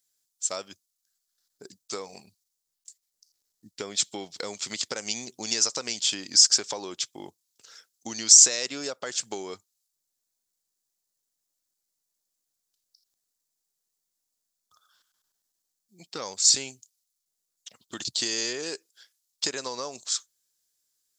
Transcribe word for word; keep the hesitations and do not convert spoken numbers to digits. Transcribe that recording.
sabe? Então, então, tipo, é um filme que pra mim une exatamente isso que você falou, tipo, une o sério e a parte boa. Então, sim, porque, querendo ou não,